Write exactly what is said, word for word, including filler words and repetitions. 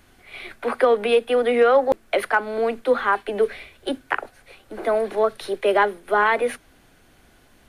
Porque o objetivo do jogo é ficar muito rápido e tal. Então eu vou aqui pegar várias